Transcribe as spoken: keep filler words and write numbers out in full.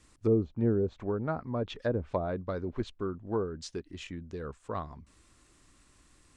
Those nearest were not much edified by the whispered words that issued therefrom.